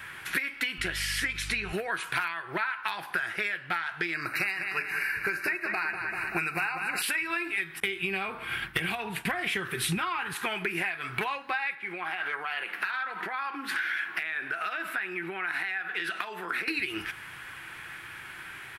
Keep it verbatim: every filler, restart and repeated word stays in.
fifty to sixty horsepower right off the head by it being mechanically. Because think about it, when the valves are sealing, it, it you know, it holds pressure. If it's not, it's going to be having blowback. You're going to have erratic idle problems. And the other thing you're going to have is overheating.